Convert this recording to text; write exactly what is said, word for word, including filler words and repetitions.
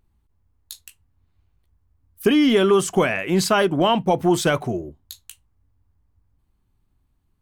Three yellow square inside one purple circle.